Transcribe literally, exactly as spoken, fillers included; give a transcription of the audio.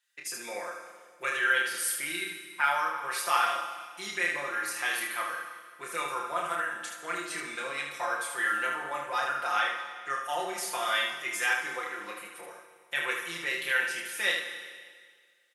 and more. Whether you're into speed, power, or style, eBay Motors has you covered. With over one hundred twenty-two million parts for your number one ride or die, you'll always find exactly what you're looking for. And with eBay Guaranteed Fit,